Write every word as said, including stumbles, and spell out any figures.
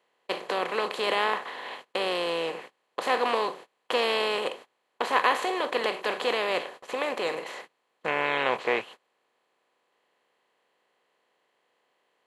el lector lo quiera, eh, o sea, como que, o sea, hacen lo que el lector quiere ver, ¿sí me entiendes? Mm, ok.